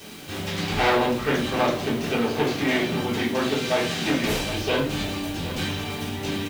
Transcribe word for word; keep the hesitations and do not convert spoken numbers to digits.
Alan Prince Productions in association with the Merchandise Studio presents